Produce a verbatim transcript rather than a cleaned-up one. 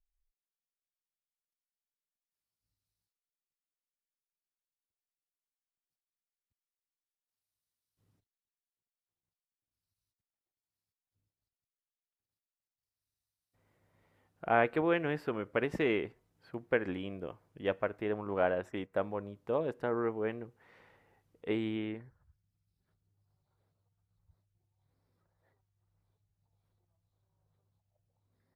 Ah, qué bueno eso, me parece súper lindo. Y a partir de un lugar así tan bonito, está re bueno. Y